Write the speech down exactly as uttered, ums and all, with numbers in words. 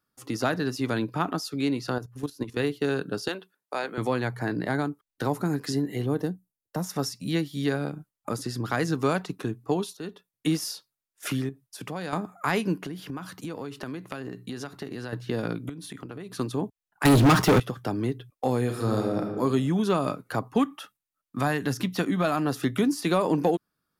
auf die Seite des jeweiligen Partners zu gehen. Ich sage jetzt bewusst nicht, welche das sind, weil wir wollen ja keinen ärgern. Draufgegangen und gesehen, ey Leute, das, was ihr hier aus diesem Reisevertical postet, ist viel zu teuer. Eigentlich macht ihr euch damit, weil ihr sagt ja, ihr seid hier günstig unterwegs und so, eigentlich macht ihr euch doch damit eure, eure User kaputt, weil das gibt es ja überall anders viel günstiger und bei uns